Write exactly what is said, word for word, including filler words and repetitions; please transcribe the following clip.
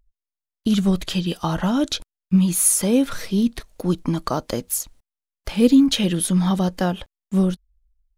Իր ոտքերի առաջ մի սև խիտ կույտ նկատեց։ Թերին չէր ուզում հավատալ, որ